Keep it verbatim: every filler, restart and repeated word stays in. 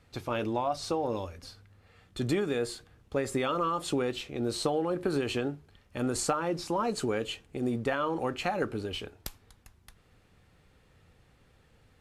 to find lost solenoids. To do this, place the on-off switch in the solenoid position and the side slide switch in the down or chatter position.